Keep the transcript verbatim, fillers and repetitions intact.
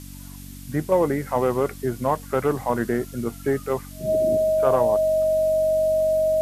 Deepavali, however, is not federal holiday in the state of Sarawak.